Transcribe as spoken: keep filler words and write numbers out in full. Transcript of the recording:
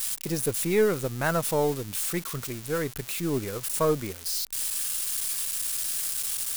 It is the fear of the manifold and frequently very peculiar phobias.